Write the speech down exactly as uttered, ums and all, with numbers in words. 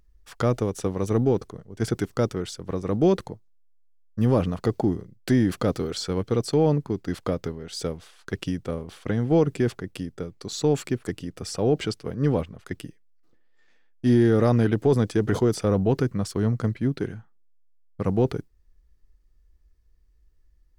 вкатываться в разработку. Вот если ты вкатываешься в разработку, неважно в какую, ты вкатываешься в операционку, ты вкатываешься в какие-то фреймворки, в какие-то тусовки, в какие-то сообщества, неважно в какие. И рано или поздно тебе приходится работать на своем компьютере. Работать.